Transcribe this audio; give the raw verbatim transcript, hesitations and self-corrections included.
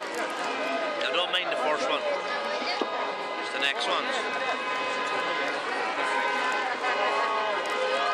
I don't mind the first one, it's the next ones.